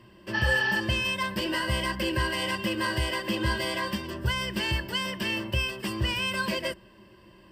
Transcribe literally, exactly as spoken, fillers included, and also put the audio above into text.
Primavera, primavera, primavera, primavera.